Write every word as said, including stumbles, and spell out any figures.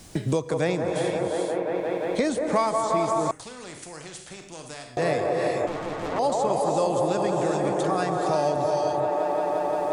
Book of Amos. His prophecies were clearly for his people of that day, also for those living during the time called